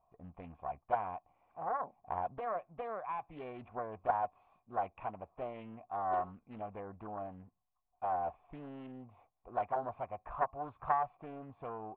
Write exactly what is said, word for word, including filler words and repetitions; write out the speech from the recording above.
and things like that. Oh. Uh, they're they're at the age where that's like kind of a thing. Um, you know, they're doing uh, themed, like almost like a couple's costume. So